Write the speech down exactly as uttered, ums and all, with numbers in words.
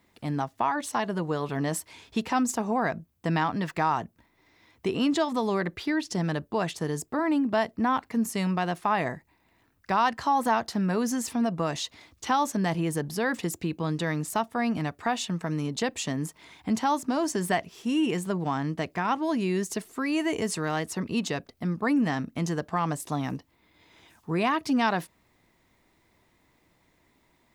In the far side of the wilderness, he comes to Horeb, the mountain of God. The angel of the Lord appears to him in a bush that is burning but not consumed by the fire. God calls out to Moses from the bush, tells him that he has observed his people enduring suffering and oppression from the Egyptians, and tells Moses that he is the one that God will use to free the Israelites from Egypt and bring them into the promised land. Reacting out of